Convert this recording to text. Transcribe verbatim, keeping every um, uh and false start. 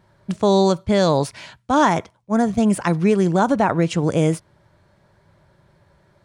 full of pills. But one of the things I really love about Ritual is